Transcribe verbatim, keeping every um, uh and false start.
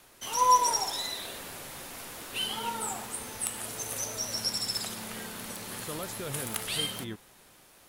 So let's go ahead and take the